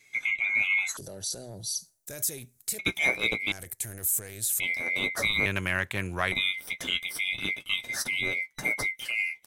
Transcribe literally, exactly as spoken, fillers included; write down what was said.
with ourselves. That's a typical idiomatic turn of phrase from an American writer.